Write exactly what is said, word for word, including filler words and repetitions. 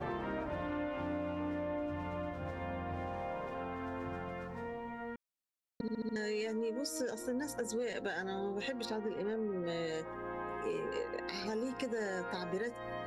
يعني بص، اصل الناس اذواق بقى، انا ما بحبش عادل امام. آه، آه، عليه كده تعبيرات